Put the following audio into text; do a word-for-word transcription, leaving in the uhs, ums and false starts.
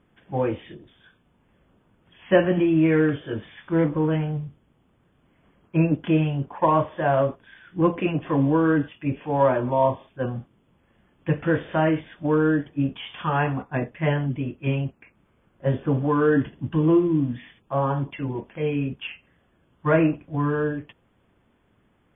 voices. Seventy years of scribbling, inking, cross-outs, looking for words before I lost them. The precise word each time I penned the ink as the word blues onto a page. Right word,